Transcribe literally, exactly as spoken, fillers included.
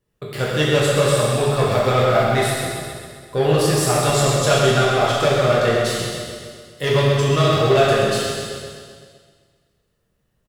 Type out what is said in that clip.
କ୍ଷତିଗ୍ରସ୍ତ ସମ୍ମୁଖ ଭାଗର କାର୍ନିସ୍‌କୁ କୌଣସି ସାଜସଜ୍ଜା ବିନା ପ୍ଲାଷ୍ଟର କରାଯାଇଛି ଏବଂ ଚୂନ ଧଉଳାଯାଇଛି।